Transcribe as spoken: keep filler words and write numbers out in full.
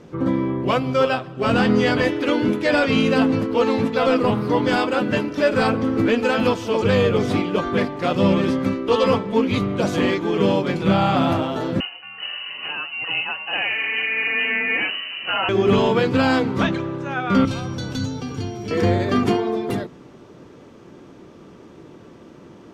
Cuando la guadaña me trunque la vida, con un clavel rojo me habrán de enterrar. Vendrán los obreros y los pescadores, todos los burguistas seguro vendrán. Seguro vendrán. Eh.